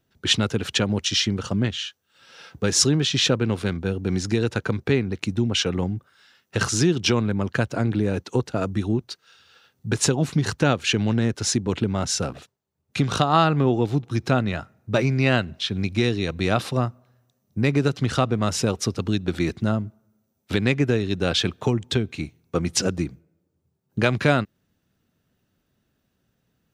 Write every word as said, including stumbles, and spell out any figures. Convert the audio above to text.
בשנת אלף תשע מאות שישים וחמש. ב-עשרים ושישה בנובמבר, במסגרת הקמפיין לקידום השלום, החזיר ג'ון למלכת אנגליה את אות האבירות, בצירוף מכתב שמונה את הסיבות למעשיו. כמחאה על מעורבות בריטניה בעניין של ניגריה ביאפרה, נגד התמיכה במעשה ארצות הברית בווייטנאם, ונגד הירידה של קולד טורקי במצעדים. גם כאן,